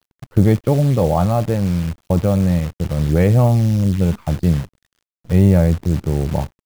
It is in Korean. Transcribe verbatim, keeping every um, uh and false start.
그게 조금 더 완화된 버전의 그런 외형을 가진 에이아이들도 막